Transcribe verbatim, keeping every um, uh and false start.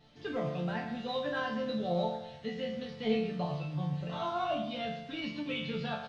Mister Brooklemac, who's organising the walk. This is Mister Higginbottom, Humphrey. Ah, yes, pleased to meet you, sir.